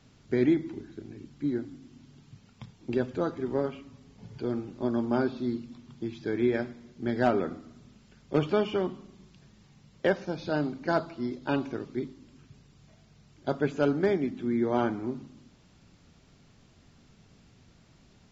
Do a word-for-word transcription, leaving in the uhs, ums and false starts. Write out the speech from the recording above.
περίπου εκ των ερειπίων. Γι' αυτό ακριβώς τον ονομάζει η ιστορία μεγάλων. Ωστόσο έφτασαν κάποιοι άνθρωποι απεσταλμένοι του Ιωάννου